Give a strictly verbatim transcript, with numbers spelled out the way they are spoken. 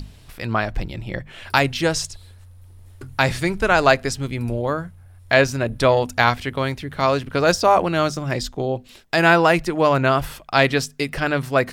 in my opinion here. I just, I think that I like this movie more as an adult after going through college because I saw it when I was in high school and I liked it well enough. I just, it kind of like